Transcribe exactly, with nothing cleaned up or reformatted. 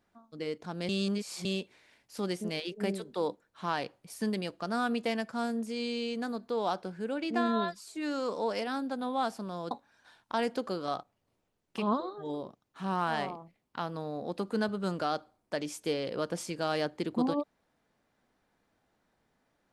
ので、試しに、そうですね、一回ちょっうん。と、はい、住んでみようかな、みたいな感じなのと、あと、フロリダうん。州を選んだのは、その、あれとかが結あ構、はい、あ。あの、お得な部分があったりして、私がやってることにあ